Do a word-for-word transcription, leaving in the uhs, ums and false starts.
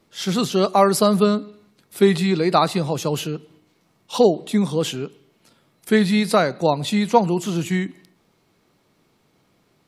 十四时二十三分，飞机雷达信号消失。后经核实，飞机在广西壮族自治区